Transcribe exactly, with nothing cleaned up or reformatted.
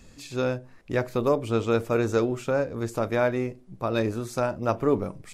że jak to dobrze, że faryzeusze wystawiali Pana Jezusa na próbę.